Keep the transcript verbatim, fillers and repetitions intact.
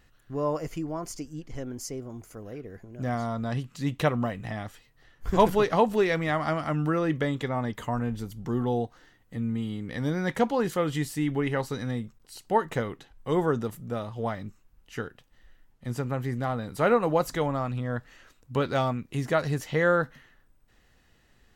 Well, if he wants to eat him and save him for later, who knows? No, no, he he cut him right in half. Hopefully, hopefully, I mean, I'm I'm really banking on a Carnage that's brutal and mean. And then in a couple of these photos, you see Woody Harrelson in a sport coat over the the Hawaiian shirt, and sometimes he's not in it. So I don't know what's going on here, but um, he's got his hair